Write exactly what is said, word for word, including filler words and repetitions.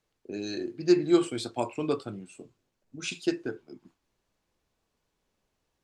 Eee, bir de biliyorsun, işte, patronu da tanıyorsun. Bu şirket de